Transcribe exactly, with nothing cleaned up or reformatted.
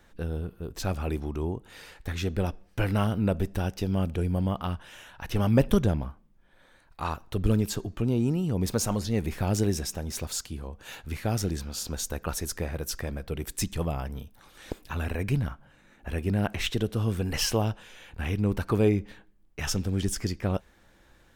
třeba v Hollywoodu, takže byla plná nabitá těma dojmama a, a těma metodama. A to bylo něco úplně jiného. My jsme samozřejmě vycházeli ze Stanislavského, vycházeli jsme, jsme z té klasické herecké metody vciťování, ale Regina, Regina ještě do toho vnesla najednou takovej, já jsem tomu vždycky říkal,